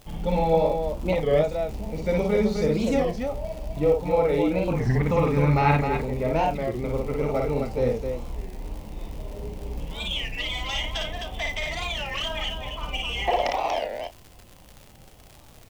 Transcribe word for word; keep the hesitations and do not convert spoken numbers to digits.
como mientras usted me ofrece su servicio, yo como reírme porque siempre todos los días me marcan, me hablan, mejor prefiero jugar con ustedes.